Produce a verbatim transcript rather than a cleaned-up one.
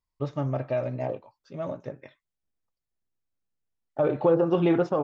los han marcado en algo, ¿sí me hago entender? A ver, ¿cuáles son tus libros favoritos?